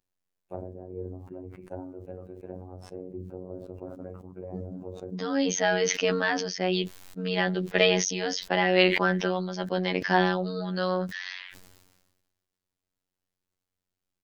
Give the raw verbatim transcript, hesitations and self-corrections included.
para ya irnos planificando qué es lo que queremos hacer y todo eso para el cumpleaños. Entonces, no, y ¿sabes qué más? O sea, ir mirando precios para ver cuánto vamos a poner cada uno.